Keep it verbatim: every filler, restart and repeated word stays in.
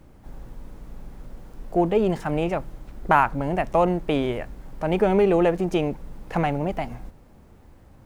กูได้ยินคำนี้จากปากมึงตั้งแต่ต้นปีตอนนี้กูยังไม่รู้เลยว่าจริงๆทำไมมึงไม่แต่ง